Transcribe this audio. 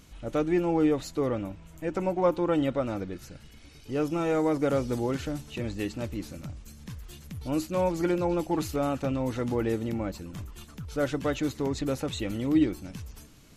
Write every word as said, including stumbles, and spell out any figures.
Отодвинул ее в сторону. Эта макулатура не понадобится. Я знаю о вас гораздо больше, чем здесь написано. Он снова взглянул на курсанта, но уже более внимательно. Саша почувствовал себя совсем неуютно.